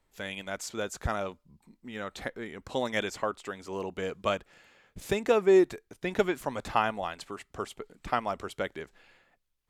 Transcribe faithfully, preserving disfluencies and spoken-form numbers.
thing, and that's that's kind of you know t- pulling at his heartstrings a little bit. But think of it think of it from a timelines pers- pers- timeline perspective.